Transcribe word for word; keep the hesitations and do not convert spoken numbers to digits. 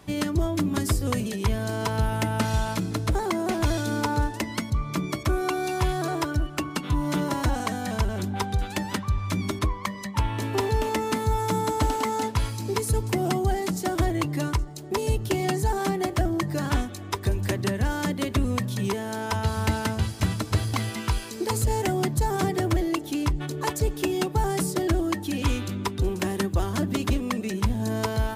neman masoyiya. Bisa kowace harka ni ke zana ɗauka kan kadara da dukiya da sarauta da mulki a ciki ba su loke har ba bigin biya.